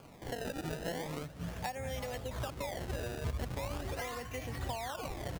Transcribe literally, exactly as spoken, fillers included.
I don't really know what this stuff is, or what this is called.